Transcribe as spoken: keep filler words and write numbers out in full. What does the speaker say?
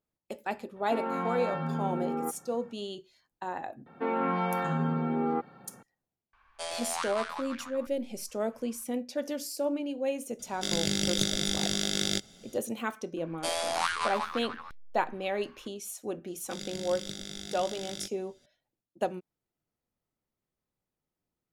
if I could write a choreo poem and it could still be uh, um, historically driven, historically centered. There's so many ways to tackle person's life. It doesn't have to be a mantra, but I think that married piece would be something worth delving into. The